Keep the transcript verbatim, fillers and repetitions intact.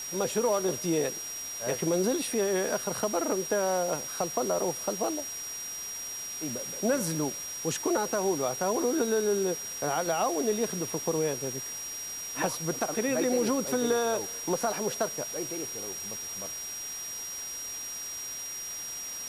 مشروع الاغتيال يا اخي ما نزلش في اخر خبر نتاع خلف الله رؤوف خلف الله نزلوا وشكون عطاه له؟ عطاه له العاون اللي يخدم في القرويات هذيك حسب التقرير اللي موجود في المصالح المشتركه. اي تاريخ يا رؤوف بالضبط الخبر؟